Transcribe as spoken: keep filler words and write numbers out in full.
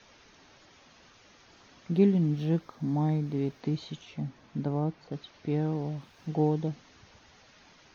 геленджик май две тысячи двадцать первого года